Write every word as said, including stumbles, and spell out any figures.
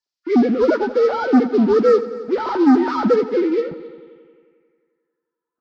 இந்த உலகத்தை ஆரம்பிக்கும் போது யாரும் இல்லாதிருக்கலையே.